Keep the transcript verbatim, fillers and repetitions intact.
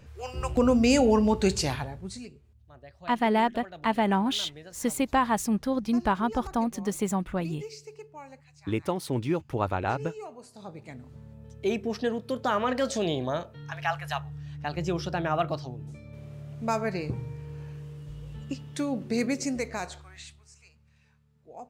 Avalab, Avalanche, se sépare à son tour d'une part importante de ses employés. Les temps sont durs pour Avalab. এই প্রশ্নের উত্তর তো আমার কাছে নেই মা। আমি কালকে যাব। কালকে যে ওর সাথে আমি আবার কথা বলবো। বাবারে একটু ভেবেচিন্তে কাজ করিস বুঝলি?